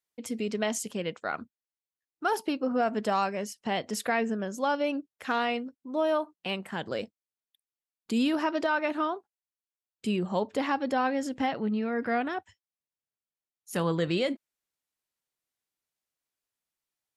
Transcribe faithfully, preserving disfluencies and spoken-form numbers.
to be domesticated from. Most people who have a dog as a pet describe them as loving, kind, loyal, and cuddly. Do you have a dog at home? Do you hope to have a dog as a pet when you are a grown-up? So, Olivia,